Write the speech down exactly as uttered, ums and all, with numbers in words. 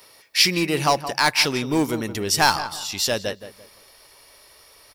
She needed help to actually move him into his house. She said that